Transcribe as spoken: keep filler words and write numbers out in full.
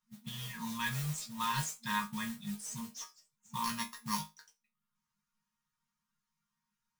Humans last dabbling in symphonic rock.